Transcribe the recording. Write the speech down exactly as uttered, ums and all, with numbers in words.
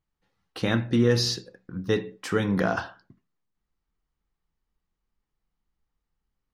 Campus Vitringa.